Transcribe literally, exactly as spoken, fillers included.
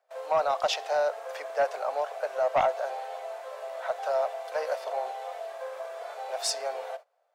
ما ناقشتها في بداية الأمر إلا بعد أن حتى لا يأثرون نفسيا